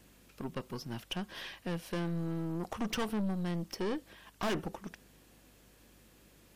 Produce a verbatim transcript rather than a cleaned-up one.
próba poznawcza, w kluczowe momenty albo kluczowe